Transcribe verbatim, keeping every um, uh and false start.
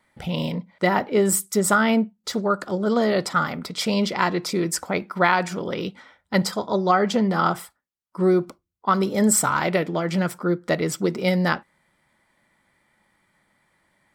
campaign that is designed to work a little at a time, to change attitudes quite gradually until a large enough group on the inside, a large enough group that is within that